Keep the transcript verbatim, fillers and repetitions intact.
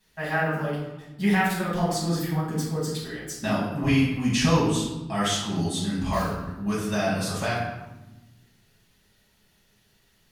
ahead of like you have to go to public schools if you want good sports experience. Now we we chose our schools in part with that as a factor.